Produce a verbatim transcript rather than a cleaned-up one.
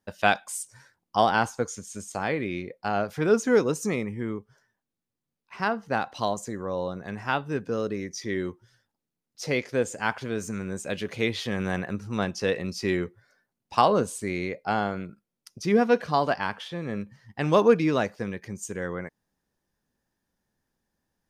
affects all aspects of society. Uh, for those who are listening who have that policy role and, and have the ability to take this activism and this education and then implement it into policy, um, do you have a call to action? And, and what would you like them to consider when it